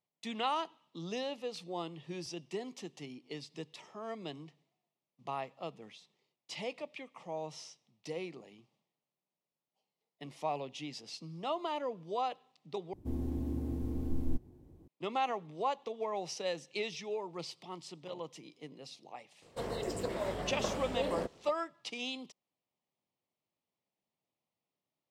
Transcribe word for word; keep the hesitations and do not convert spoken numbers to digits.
Do not live as one whose identity is determined by others. Take up your cross daily and follow Jesus. No matter what the world, no matter what the world says is your responsibility in this life. Just remember, thirteen